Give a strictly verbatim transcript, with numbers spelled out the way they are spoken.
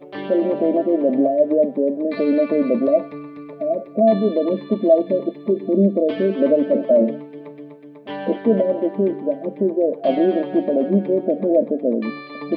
में कोई ना कोई बदलाव या जॉब में कोई ना कोई बदलाव आपका जो डोमेस्टिक लाइफ है उसको पूरी तरह से बदल सकता है। उसके बाद देखिए यहाँ से जो अगली दृष्टि पड़ेगी वो कैसे जाते पड़ेगी।